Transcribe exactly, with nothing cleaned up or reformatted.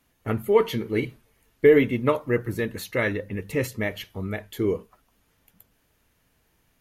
Unfortunately, Berry did not represent Australia in a Test match on that tour.